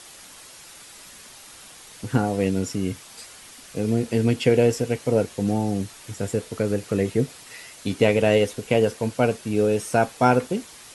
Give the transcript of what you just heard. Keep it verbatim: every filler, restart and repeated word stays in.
Ah, bueno, sí. Es muy, es muy chévere a veces recordar como esas épocas del colegio y te agradezco que hayas compartido esa parte